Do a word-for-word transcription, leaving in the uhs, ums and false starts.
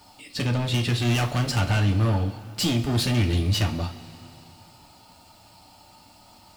这个东西就是要观察它有没有进一步生理的影响吧。